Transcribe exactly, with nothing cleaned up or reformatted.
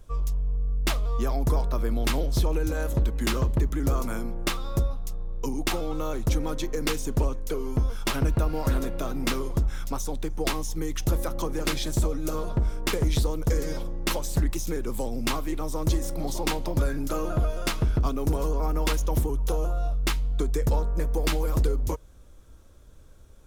Hier encore t'avais mon nom sur les lèvres, depuis l'aube t'es plus la même. Où qu'on aille, tu m'as dit aimer c'est pas tout. Rien n'est à moi, rien n'est à nous. Ma santé pour un smic, j'préfère crever riche et solo. Page zone air, cross celui qui se met devant. Ma vie dans un disque, mon son dans ton bendo. À nos morts, à nos restes en photo. De tes hôtes nés pour mourir de beau.